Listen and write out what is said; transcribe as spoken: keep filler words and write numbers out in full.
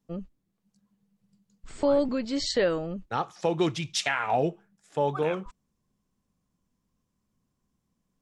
Fogo de chão. Not fogo de chão. Fogo. Whatever.